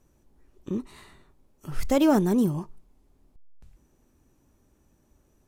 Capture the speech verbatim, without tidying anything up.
ん？二人は何を？